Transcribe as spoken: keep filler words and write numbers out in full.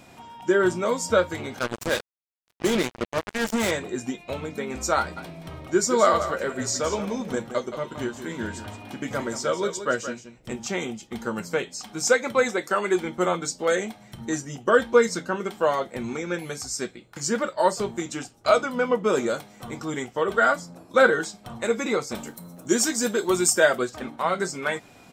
There is no stuffing in Kanye's head, meaning the puppeteer's hand is the only thing inside. This allows for every subtle movement of the puppeteer's fingers to become a subtle expression and change in Kermit's face. The second place that Kermit has been put on display is the birthplace of Kermit the Frog in Leland, Mississippi. The exhibit also features other memorabilia, including photographs, letters, and a video center. This exhibit was established in August of nineteen